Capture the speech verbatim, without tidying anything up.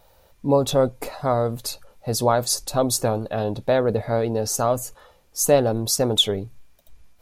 Moulton carved his wife's tombstone and buried her in the South Salem Cemetery.